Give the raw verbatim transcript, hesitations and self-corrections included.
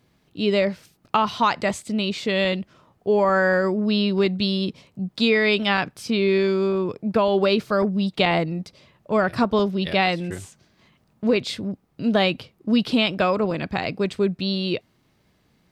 either a hot destination, or we would be gearing up to go away for a weekend or a couple of weekends, yeah, which like we can't go to Winnipeg, which would be